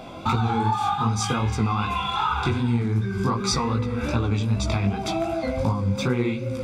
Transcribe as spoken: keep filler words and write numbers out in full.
The Move on Estelle tonight, giving you rock solid television entertainment on three